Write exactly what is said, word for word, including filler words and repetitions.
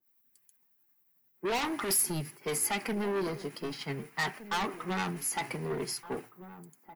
Wong received his secondary education at Outram Secondary School.